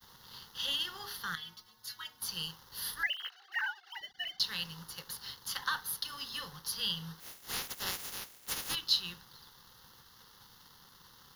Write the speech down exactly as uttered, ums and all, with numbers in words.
Here you will find twenty free training tips to upskill your team. YouTube